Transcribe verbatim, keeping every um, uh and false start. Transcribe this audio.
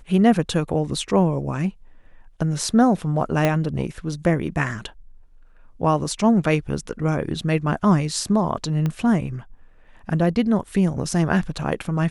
He never took all the straw away, and the smell from what lay underneath was very bad, while the strong vapours that rose made my eyes smart and inflame, and I did not feel the same appetite for my